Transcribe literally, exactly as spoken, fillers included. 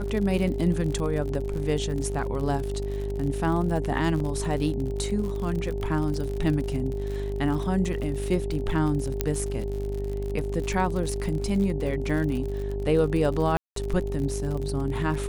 doctor made an inventory of the provisions that were left and found that the animals had eaten two hundred pounds of pemmican and one hundred fifty pounds of biscuit. If the travelers continued their journey, they would be obliged to put themselves on half